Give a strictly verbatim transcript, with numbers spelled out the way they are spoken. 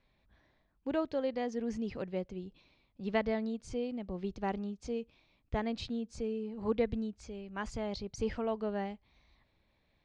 Budou to lidé z různých odvětví, divadelníci nebo výtvarníci, tanečníci, hudebníci, maséři, psychologové.